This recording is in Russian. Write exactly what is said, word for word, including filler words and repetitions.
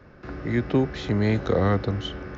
ютуб семейка адамс